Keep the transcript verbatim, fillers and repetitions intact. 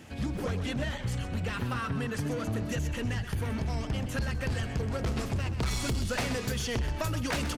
You breaking necks. We got five minutes for us to disconnect from all intellect and let the rhythm affect. To lose our inhibition, follow your intuition.